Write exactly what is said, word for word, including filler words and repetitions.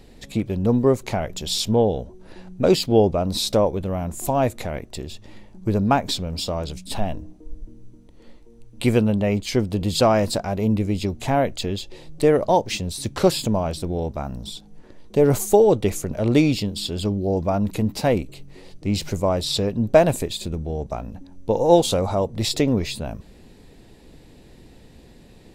to keep the number of characters small. Most warbands start with around five characters, with a maximum size of ten. Given the nature of the desire to add individual characters, there are options to customise the warbands. There are four different allegiances a warband can take. These provide certain benefits to the warband, but also help distinguish them.